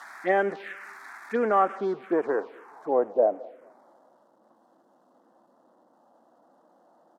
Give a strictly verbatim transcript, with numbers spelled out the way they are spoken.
And do not be bitter toward them.